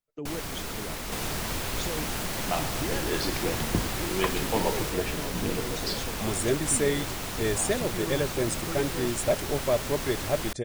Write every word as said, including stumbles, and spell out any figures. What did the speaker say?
the witness correct. So, Muzembe said the sale of the elephants to countries that offer appropriate habitat